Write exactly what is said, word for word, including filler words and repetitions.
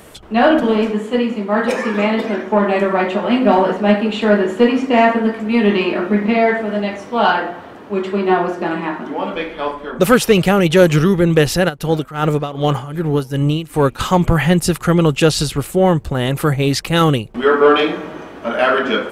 Notably, the city's emergency management coordinator, Rachel Engel, is making sure that city staff and the community are prepared for the next flood, which we know is going to happen. You want to make healthcare. The first thing County Judge Ruben Becerra told a crowd of about one hundred was the need for a comprehensive criminal justice reform plan for Hays County. We are burning an average of